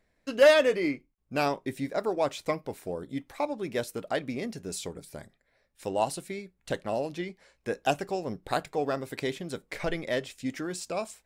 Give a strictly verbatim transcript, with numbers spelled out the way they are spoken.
Sedanity! Now, if you've ever watched Thunk before, you'd probably guess that I'd be into this sort of thing. Philosophy, technology, the ethical and practical ramifications of cutting-edge futurist stuff.